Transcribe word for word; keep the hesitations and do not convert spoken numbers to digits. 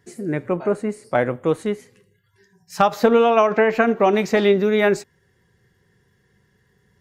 necroptosis, pyroptosis, subcellular alteration, chronic cell injury and